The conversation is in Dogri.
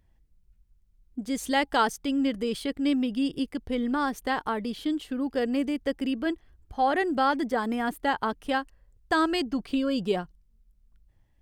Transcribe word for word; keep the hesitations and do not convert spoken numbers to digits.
जिसलै कास्टिंग निर्देशक ने मिगी इक फिल्मा आस्तै आडीशन शुरू करने दे तकरीबन फौरन बाद जाने आस्तै आखेआ तां में दुखी होई गेआ।